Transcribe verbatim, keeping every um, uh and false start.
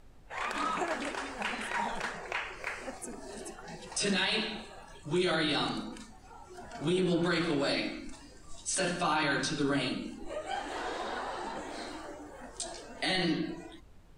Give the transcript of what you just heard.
Tonight, we are young. We will break away, set fire to the rain. And